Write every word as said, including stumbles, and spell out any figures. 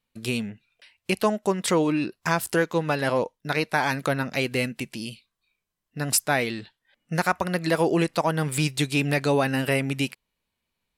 game. Itong control, after ko malaro, nakitaan ko ng identity, ng style, na kapag naglaro ulit ako ng video game na gawa ng Remedy,